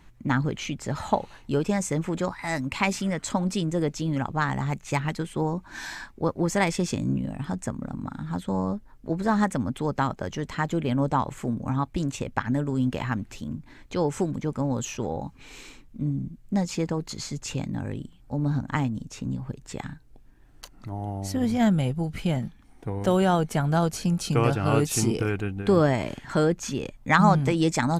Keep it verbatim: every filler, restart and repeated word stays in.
拿回去之后，有一天神父就很开心的冲进这个金鱼老爸来他家，他就说我我是来谢谢你女儿。他怎么了嘛？他说我不知道他怎么做到的，就是他就联络到我父母，然后并且把那录音给他们听，就我父母就跟我说嗯，那些都只是钱而已，我们很爱你，请你回家。哦，是不是现在每部片都要讲到亲情的和解？对对对，对和解，然后也讲到